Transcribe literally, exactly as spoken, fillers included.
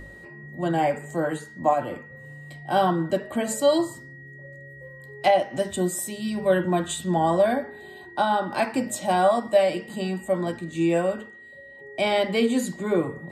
when I first bought it. Um, the crystals at, that you'll see were much smaller. Um, I could tell that it came from like a geode, and they just grew.